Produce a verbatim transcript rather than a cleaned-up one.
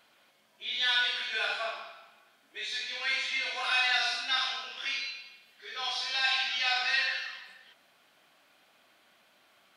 Il y a un mépris de la femme. Mais ceux qui ont étudié le Coran et la Sunna ont compris que dans cela, il y avait